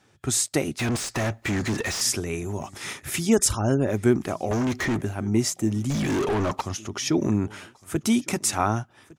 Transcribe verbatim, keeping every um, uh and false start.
på stadions, der er bygget af slaver. fireogtredive af hvem der oven i købet har mistet livet under konstruktionen, fordi Qatar